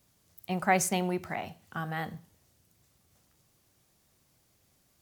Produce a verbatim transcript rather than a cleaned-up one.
In Christ's name we pray. Amen.